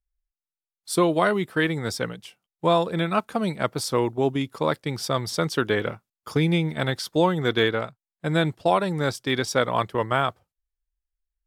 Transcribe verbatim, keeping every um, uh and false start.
So why are we creating this image? Well, in an upcoming episode, we'll be collecting some sensor data, cleaning and exploring the data, and then plotting this dataset onto a map.